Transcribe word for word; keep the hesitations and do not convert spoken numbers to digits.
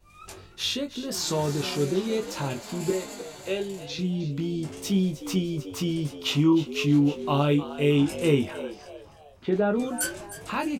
شکل ساده شده ترکیب ال جی بی تی تی تی کیو کیو آی ای ای هست که در اون هر یک